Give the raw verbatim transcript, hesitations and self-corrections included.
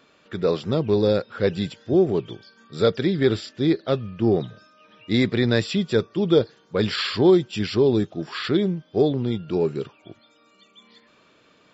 должна была ходить по воду за три версты от дому и приносить оттуда большой тяжелый кувшин, полный доверху.